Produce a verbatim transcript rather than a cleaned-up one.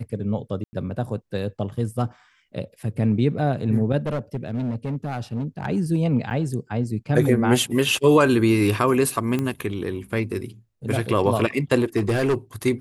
فاكر النقطه دي لما تاخد التلخيص ده. فكان بيبقى المبادره بتبقى منك انت عشان انت عايزه ين... عايزه عايزه يكمل لكن معاك. مش مش هو اللي بيحاول يسحب منك ال- الفايدة دي لا بشكل او باخر، لا اطلاقا. انت اللي بتديها له بطيب